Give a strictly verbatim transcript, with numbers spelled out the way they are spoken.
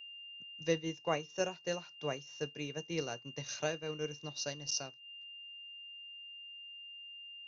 Fe fydd gwaith yr adeiladwaith y brif adeilad yn dechrau fewn yr wythnosau nesaf.